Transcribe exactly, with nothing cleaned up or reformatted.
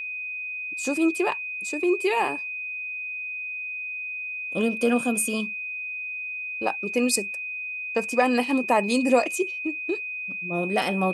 شوفي انت بقى، شوفي انت بقى. قولي ميتين وخمسين. لا، ميتين وستة. شفتي بقى ان احنا متعادلين دلوقتي؟ ما هو لا، الموضوع